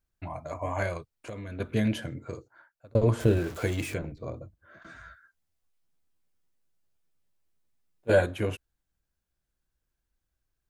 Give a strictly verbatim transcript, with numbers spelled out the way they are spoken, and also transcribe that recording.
码的话，还有专门的编程课，它都是可以选择的。对，就是